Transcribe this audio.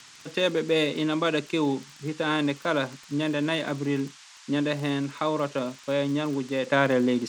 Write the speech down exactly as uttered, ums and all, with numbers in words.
teɓe ɓe ina mbaɗa kewu hitaande kala ñande nayi avril ñande heen hawrata koye ñalngu jeytaare leydi